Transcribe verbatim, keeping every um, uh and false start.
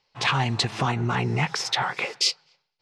Time to find my next target.